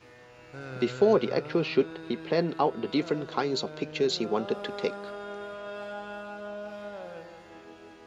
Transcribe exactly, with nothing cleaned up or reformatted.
Before the actual shoot, he planned out the different kinds of pictures he wanted to take.